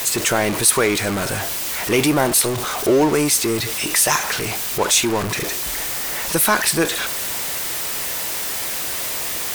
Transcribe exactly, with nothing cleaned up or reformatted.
to try and persuade her mother. Lady Mansell always did exactly what she wanted. The fact that